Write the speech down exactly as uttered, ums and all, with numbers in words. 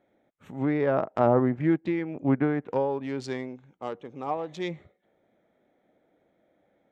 We are a review team. We do it all using our technology.